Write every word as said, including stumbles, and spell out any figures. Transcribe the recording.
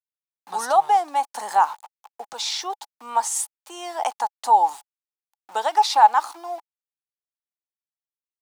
הוא לא באמת רע, הוא פשוט מסתיר את הטוב. ברגע שאנחנו